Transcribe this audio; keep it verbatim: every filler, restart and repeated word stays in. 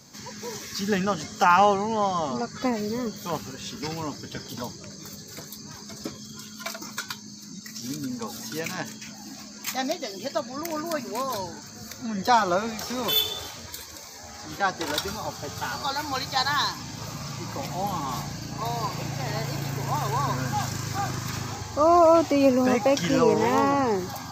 chỉ lấy nó chỉ tao đúng không? Là cày nè. Rồi chỉ đúng rồi phải chặt kỹ đâu. Chỉ mình đầu tiên này. Em mấy đừng hết tao bù lua luaอยู่mình cha lấy chứ. Mình cha chỉ lấy tiếng học phải tao. Còn lắm một đi cha đó. Đi cổ à. Ồ, cái này đi cổ à. Ô ô, tì luôn cái kỳ nè.